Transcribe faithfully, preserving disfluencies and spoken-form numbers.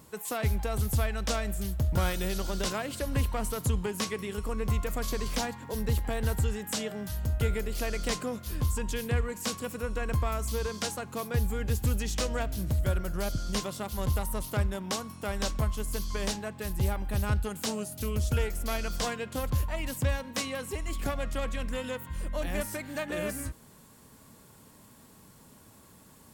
zeigen, da sind Zweien und Einsen. Meine Hinrunde reicht, um dich Bastard zu besiegen. Die Rückrunde dient der Vollständigkeit, um dich Penner zu sezieren. Gegen dich, kleine Kecko, sind Generics zu treffen und deine Bars würden besser kommen, würdest du sie stumm rappen. Ich werde mit Rap nie was schaffen und das aus deinem Mund. Deine Punches sind behindert, denn sie haben kein Hand und Fuß. Du schlägst meine Freunde tot, ey, das werden wir sehen. Ich komme mit Georgie und Lilith und es wir ficken dein Leben.